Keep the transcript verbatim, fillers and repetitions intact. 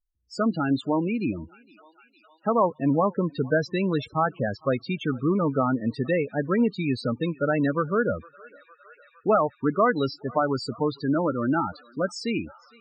sometimes well medium. Hello and welcome to Best English Podcast by teacher Bruno Gon, and today I bring it to you something that I never heard of. Well, regardless if I was supposed to know it or not, let's see.